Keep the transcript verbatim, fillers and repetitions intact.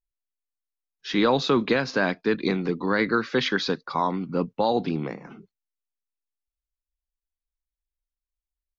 She also guest acted in the Gregor Fisher sitcom "The Baldy Man".